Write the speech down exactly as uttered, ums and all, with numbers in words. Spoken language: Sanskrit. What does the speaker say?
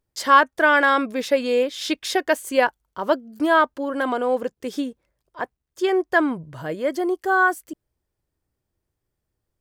छात्राणां विषये शिक्षकस्य अवज्ञापूर्णमनोवृत्तिः अत्यन्तं भयजनिका अस्ति।